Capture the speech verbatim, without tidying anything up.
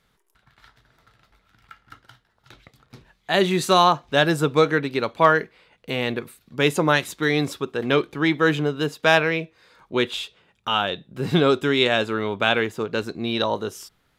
As you saw, that is a booger to get apart, and based on my experience with the Note three version of this battery, which uh, the Note three has a removable battery, so it doesn't need all this